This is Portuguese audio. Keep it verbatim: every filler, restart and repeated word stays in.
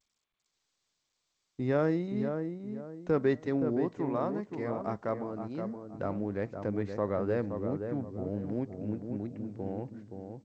E aí, também tem um outro lá, né? Que é a cabaninha da mulher, que também o salgado é muito bom, muito, muito, muito bom.